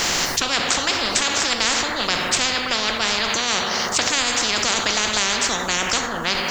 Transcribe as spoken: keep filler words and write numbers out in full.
เขาแบบเขาไม่หุงข้ามคืนนะเขาหุงแบบแช่น้ำร้อนไว้แล้วก็สักห้านาทีแล้วก็เอาไปล้างล้างสองน้ำก็หุงได้